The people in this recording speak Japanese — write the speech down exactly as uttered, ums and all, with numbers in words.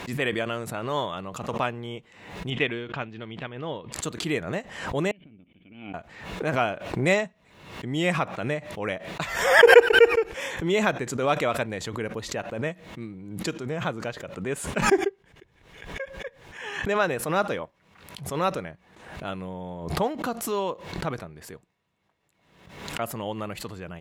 フジテレビアナウンサーのあのカトパンに似てる感じの見た目のちょっと綺麗なねお姉さんだったからなんかね見え張ったね俺見え張ってちょっとわけわかんない食レポしちゃったね、うん、ちょっとね恥ずかしかったですでまあねその後よその後ねあのー、とんかつを食べたんですよ。あその女の人とじゃない